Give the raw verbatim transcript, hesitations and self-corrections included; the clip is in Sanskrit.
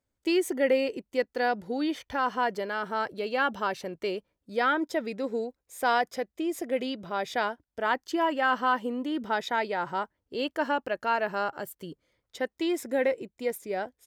तीसगढे इत्यत्र भूयिष्ठाः जनाः यया भाषन्ते, यां च विदुः सा छत्तीसगढी भाषा प्राच्यायाः हिन्दी भाषायाः एकः प्रकारः अस्ति छत्तीसगढ इत्यस्य